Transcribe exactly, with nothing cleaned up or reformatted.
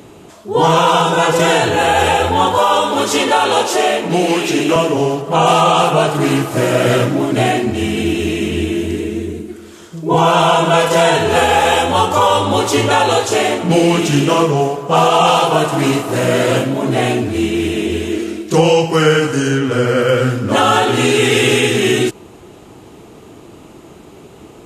Wabatele mwako muchindalo che muchindalo abatwife muneni. Wabatele mwako muchindalo che muchindalo abatwife muneni. Tokwe dile nali